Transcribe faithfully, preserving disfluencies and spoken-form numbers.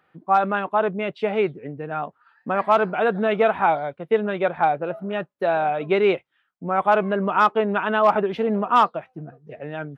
ما يقارب مئة شهيد عندنا، ما يقارب عدد من الجرحى، كثير من الجرحى، ثلاثمئة جريح، وما يقارب من المعاقين معنا واحد وعشرين معاق احتمال. يعني